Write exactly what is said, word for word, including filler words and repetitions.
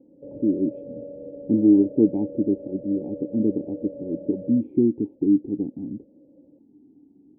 creation. And we'll refer back to this idea at the end of the episode, so be sure to stay till the end.